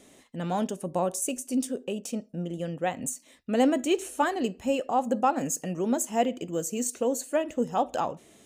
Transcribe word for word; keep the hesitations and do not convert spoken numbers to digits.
an amount of about sixteen to eighteen million rands. Malema did finally pay off the balance, and rumors had it it was his close friend who helped out.